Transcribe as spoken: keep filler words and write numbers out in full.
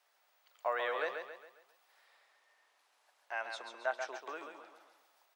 Oriole, and some natural blue.